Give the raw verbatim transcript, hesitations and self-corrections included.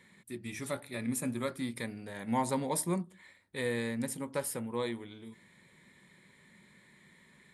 بيشوفك يعني مثلا دلوقتي كان معظمه اصلا آه، الناس اللي هو بتاع الساموراي